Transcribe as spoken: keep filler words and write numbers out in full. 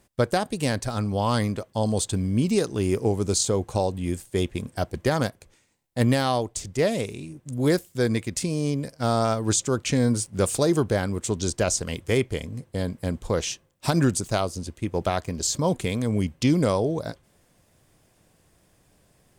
But that began to unwind almost immediately over the so-called youth vaping epidemic. And now today, with the nicotine uh, restrictions, the flavor ban, which will just decimate vaping and, and push hundreds of thousands of people back into smoking, and we do know